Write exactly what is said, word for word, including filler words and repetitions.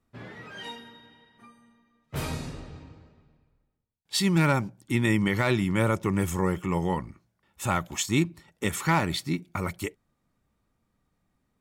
Σήμερα είναι η μεγάλη ημέρα των ευρωεκλογών. Θα ακουστεί ευχάριστη αλλά και